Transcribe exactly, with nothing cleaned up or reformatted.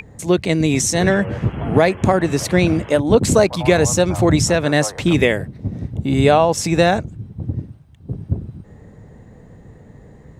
Look in the center right part of the screen. It looks like you got a seven forty-seven S P there. Y'all see that?